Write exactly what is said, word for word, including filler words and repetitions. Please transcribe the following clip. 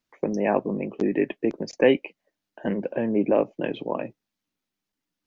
from the album included "Big Mistake" and "Only Love Knows Why".